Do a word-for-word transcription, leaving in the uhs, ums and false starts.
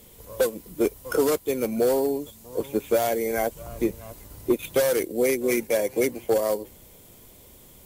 of the corrupting the morals of society, and I it, it started way, way back, way before I was